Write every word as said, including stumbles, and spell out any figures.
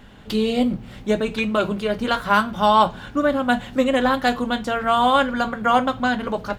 กินอย่าไปกินบ่อยคุณกินอาทิตย์ละครั้งพอรู้ไหมทำไมไม่งั้นในร่างกายคุณมันจะร้อนเวลามันร้อนมากๆในระบบขับ